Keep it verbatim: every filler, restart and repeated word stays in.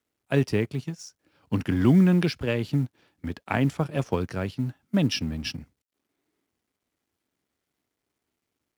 Alltägliches und gelungenen Gesprächen mit einfach erfolgreichen Menschenmenschen.